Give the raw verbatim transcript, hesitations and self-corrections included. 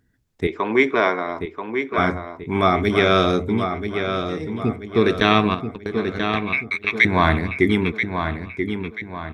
thì không biết là, là thì không biết là, mà là thì không mà biết bây là giờ tự nhiên mà bây giờ mà bây tôi là giờ cha mà tôi là cha mà bên ngoài nữa kiểu như mình bên ngoài nữa kiểu như mình bên ngoài